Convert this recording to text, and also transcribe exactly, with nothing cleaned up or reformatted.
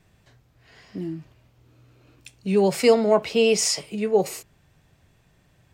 Yeah. You will feel more peace. You will f-